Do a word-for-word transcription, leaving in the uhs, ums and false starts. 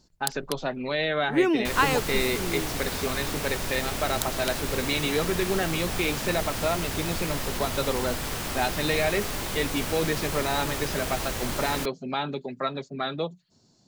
hacer cosas nuevas, y tener como que expresiones súper extremas para pasarla súper bien. Y veo que tengo un amigo que él se la pasaba metiéndose en no sé cuántas drogas, las hacen legales, y el tipo desenfrenadamente se la pasa comprando, fumando, comprando, fumando.